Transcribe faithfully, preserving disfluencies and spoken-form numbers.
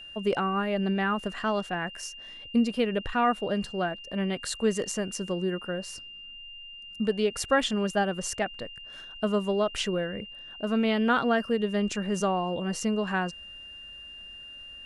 The eye and the mouth of Halifax indicated a powerful intellect and an exquisite sense of the ludicrous. But the expression was that of a skeptic, of a voluptuary, of a man not likely to venture his all on a single hazard.